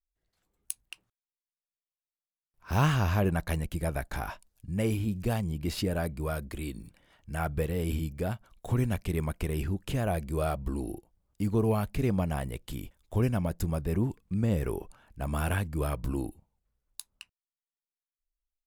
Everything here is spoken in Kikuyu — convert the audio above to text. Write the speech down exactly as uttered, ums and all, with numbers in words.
Haha harĩ na kanyeki gathaka na ihinga nyingĩ cia rangi wa green, na mbere ya ihinga kũrĩ na kĩrĩma kĩraihu kĩa rangi wa blue. Igũrũ wa kĩrĩma na nyeki kũrĩ na matu matheru merũ na ma rangi wa blue.